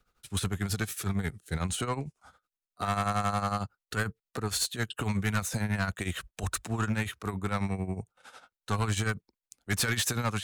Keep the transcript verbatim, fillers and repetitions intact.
způsob, jakým se ty filmy financujou. A to je prostě kombinace nějakých podpůrných programů, toho, že vy celý, když chcete natočit